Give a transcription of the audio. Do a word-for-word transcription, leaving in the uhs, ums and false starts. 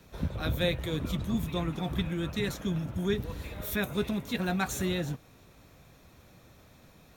avec euh, Tipouf dans le Grand Prix de l'U E T. Est-ce que vous pouvez faire retentir la Marseillaise ?